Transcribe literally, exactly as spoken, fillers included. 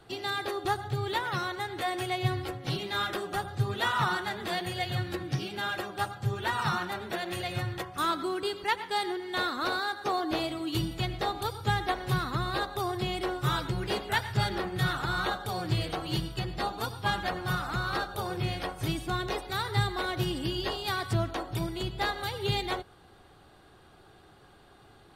ఈనాడు భక్తుల ఆనంద నిలయం ఈనాడు భక్తుల ఆనంద నిలయం ఈనాడు భక్తుల ఆనంద నిలయం ఆ గుడి ప్రక్కనున్న కోనేరు ఇంకెంతో గొప్పదమ్మా కోనేరు ఆ గుడి ప్రక్కనున్న కోనేరు ఇంకెంతో గొప్పదమ్మా కోనేరు శ్రీ స్వామి స్నానమాడి ఆ చోటు పునీతమయ్యేన